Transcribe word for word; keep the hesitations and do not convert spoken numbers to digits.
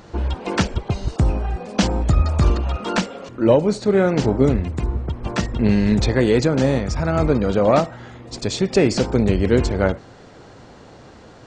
러브스토리라는 곡은 음, 제가 예전에 사랑하던 여자와 진짜 실제 있었던 얘기를 제가